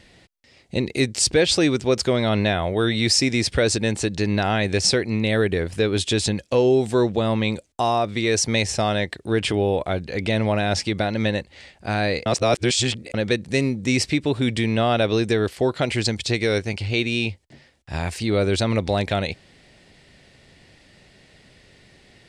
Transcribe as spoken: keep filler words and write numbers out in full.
And especially with what's going on now, where you see these presidents that deny the certain narrative that was just an overwhelming, obvious Masonic ritual. I, again, want to ask you about in a minute. I thought there's just, but then these people who do not, I believe there were four countries in particular, I think Haiti, uh, a few others, I'm going to blank on it.